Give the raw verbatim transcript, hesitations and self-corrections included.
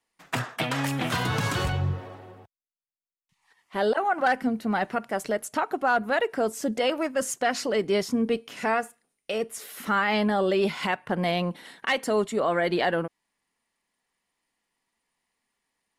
Hello and welcome to my podcast. Let's talk about verticals today with a special edition because it's finally happening. I told you already, I don't know.